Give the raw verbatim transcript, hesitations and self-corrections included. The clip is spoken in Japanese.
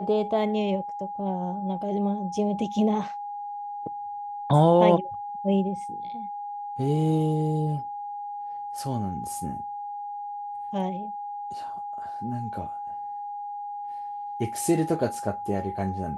データ入力とか、なんか、まあ、事務的な作ああ、業もいいですね。ええ、そうなんですね。はい。いや、なんか、エクセルとか使ってやる感じなん